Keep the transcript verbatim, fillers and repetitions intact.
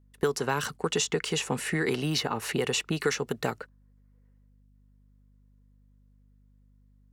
speelt de wagen korte stukjes van Für Elise af via de speakers op het dak.